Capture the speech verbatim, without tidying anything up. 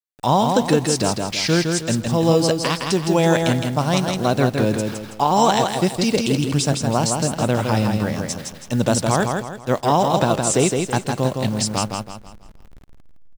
All the good stuff, shirts and polos, activewear and fine leather goods, all at fifty to eighty percent less than other high-end brands. And the best part? They're all about safe, ethical, and responsible.